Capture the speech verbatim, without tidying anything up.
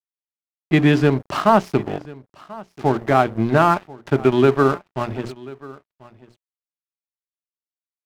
It is impossible for God not to deliver on His